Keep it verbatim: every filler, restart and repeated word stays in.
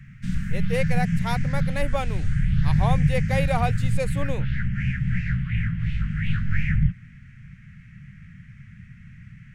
एतेक रक्षात्मक नहि बनू आ हम जे कहि रहल छी से सुनू।